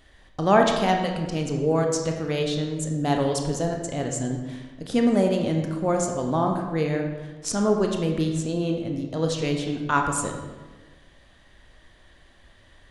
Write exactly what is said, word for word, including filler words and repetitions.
A large cabinet contains awards, decorations, and medals presented to Edison, accumulating in the course of a long career, some of which may be seen in the illustration opposite.